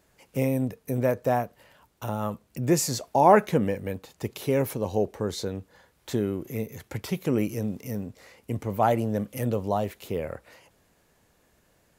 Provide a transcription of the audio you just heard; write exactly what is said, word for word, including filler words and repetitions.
And, and that, that um, this is our commitment to care for the whole person, to particularly in, in, in providing them end-of-life care.